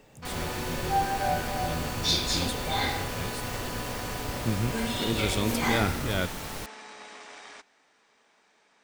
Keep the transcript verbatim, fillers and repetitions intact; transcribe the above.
Mm-hmm. Interessant, ja. ja.